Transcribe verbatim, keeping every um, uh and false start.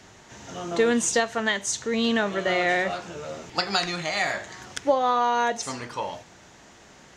I don't know. Doing stuff on that screen over there. Look at my new hair. What? It's from Nicole.